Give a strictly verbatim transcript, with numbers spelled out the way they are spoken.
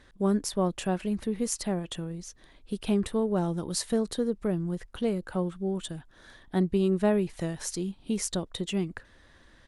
Once, while travelling through his territories, he came to a well that was filled to the brim with clear cold water, and being very thirsty, he stopped to drink.